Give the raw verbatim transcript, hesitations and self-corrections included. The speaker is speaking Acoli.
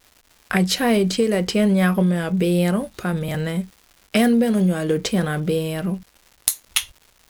Acai tye latin nyako me abiro pa mine en bene onywalo lutino abiro.